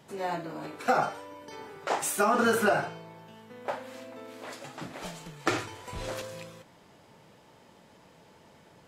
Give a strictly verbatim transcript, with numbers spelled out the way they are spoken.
Geldi bak. Ha. İstanbul'da desler.